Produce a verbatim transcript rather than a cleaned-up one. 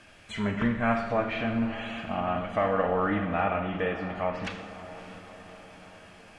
For my Dreamcast collection, um, if I were to order even that on eBay, it's going to cost me